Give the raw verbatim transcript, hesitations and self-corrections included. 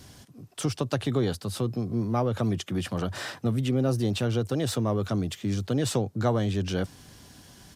Cóż to takiego jest? To są małe kamyczki być może. No widzimy na zdjęciach, że to nie są małe kamyczki, że to nie są gałęzie drzew.